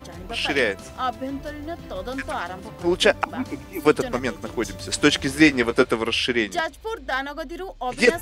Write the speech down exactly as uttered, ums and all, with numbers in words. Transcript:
Расширяет. Получается, в этот момент находимся с точки зрения вот этого расширения. Где